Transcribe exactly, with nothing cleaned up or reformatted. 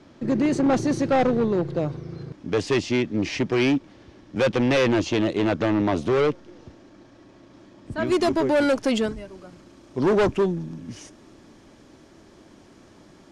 Gëdesëm asnjë se ka rregullu këta. Besoj që në Shqipëri vetëm ne na që jena të mazdurit. Sa vite po bën në këtë gjendje rruga? Rruga këtu